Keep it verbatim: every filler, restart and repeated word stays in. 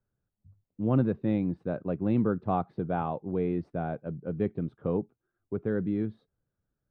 one of the things that, like, Laneberg talks about ways that a, a victims cope with their abuse.